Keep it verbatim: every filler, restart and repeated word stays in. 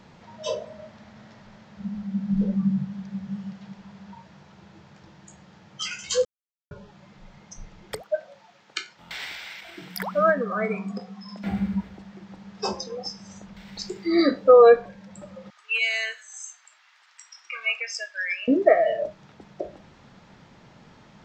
How am I lighting? Oh look. Yes. Can make us a rainbow.